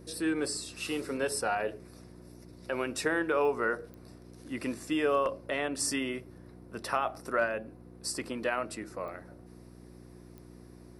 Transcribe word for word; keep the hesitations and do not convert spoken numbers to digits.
through the machine from this side, and when turned over, you can feel and see the top thread sticking down too far.